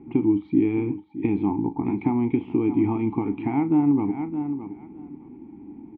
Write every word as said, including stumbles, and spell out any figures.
روسیه اعزام بکنن، کما اینکه سوئدی ها این کارو کردن و